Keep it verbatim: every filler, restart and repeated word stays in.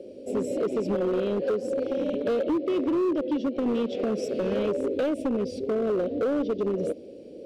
esses, esses momentos, é, integrando aqui juntamente com os pais. Essa é uma escola hoje administrativa